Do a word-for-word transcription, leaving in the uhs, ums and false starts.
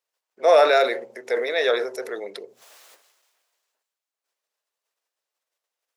No, dale, dale, termina y ahorita te pregunto.